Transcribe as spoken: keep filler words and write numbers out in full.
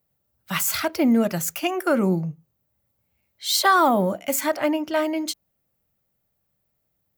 Was hat denn nur das Känguru? Schau, es hat einen kleinen